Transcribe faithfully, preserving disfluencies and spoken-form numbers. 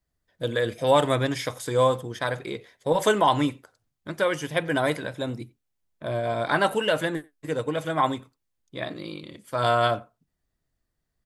ال- الحوار ما بين الشخصيات ومش عارف ايه، فهو فيلم عميق. انت مش بتحب نوعية الافلام دي. آه انا كل افلامي كده، كل افلامي عميقة يعني. ف